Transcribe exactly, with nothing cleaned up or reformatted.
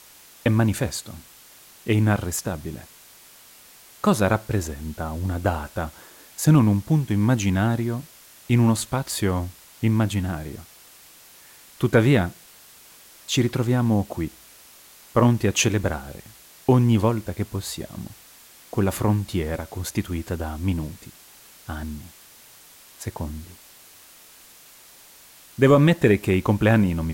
È manifesto, è inarrestabile. Cosa rappresenta una data se non un punto immaginario in uno spazio immaginario? Tuttavia, ci ritroviamo qui, pronti a celebrare, ogni volta che possiamo, quella frontiera costituita da minuti, anni, secondi. Devo ammettere che i compleanni non mi